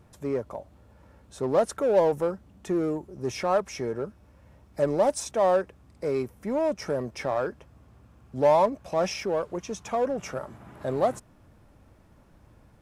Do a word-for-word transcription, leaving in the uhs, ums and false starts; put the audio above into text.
vehicle. So let's go over to the sharpshooter and let's start a fuel trim chart, long plus short, which is total trim. And let's